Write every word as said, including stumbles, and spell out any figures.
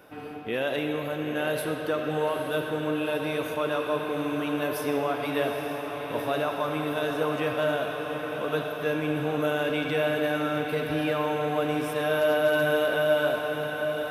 يا أيها الناس اتقوا ربكم الذي خلقكم من نفس واحدة وخلق منها زوجها وبث منهما رجالا كثيرا ونساء